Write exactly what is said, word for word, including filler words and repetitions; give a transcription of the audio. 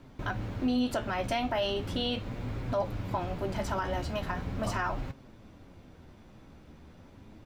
มีจดหมายแจ้งไปที่โต๊ะของคุณชัชวัฒน์แล้วใช่ไหมคะเมื่อเช้า